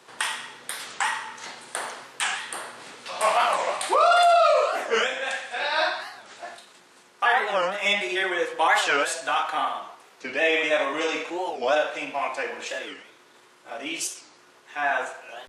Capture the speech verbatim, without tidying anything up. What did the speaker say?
Hi everyone, Andy here with Barshos dot com. Today we have a really cool wet ping pong table to show you. Uh, these have